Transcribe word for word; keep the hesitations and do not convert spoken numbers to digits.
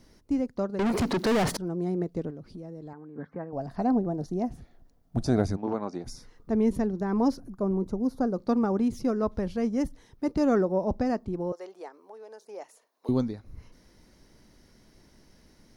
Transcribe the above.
director del Instituto de Astronomía y Meteorología de la Universidad de Guadalajara. Muy buenos días. Muchas gracias, muy buenos días. También saludamos con mucho gusto al doctor Mauricio López Reyes, meteorólogo operativo del I A M. Muy buenos días. Muy buen día.